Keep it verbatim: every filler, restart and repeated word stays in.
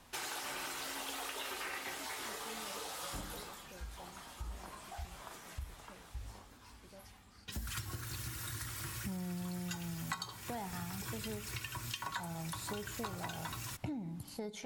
嗯，对啊，就是呃失去了失去